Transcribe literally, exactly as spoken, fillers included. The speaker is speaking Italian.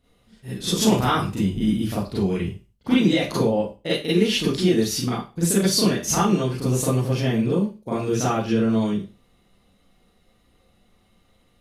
sono tanti i, i fattori. Quindi ecco, è, è lecito chiedersi, ma queste persone sanno che cosa stanno facendo quando esagerano?